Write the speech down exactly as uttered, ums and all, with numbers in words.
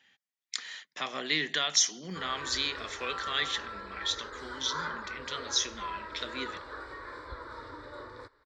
Parallel dazu nahm sie erfolgreich an Meisterkursen und internationalen Klavierwettbewerben teil.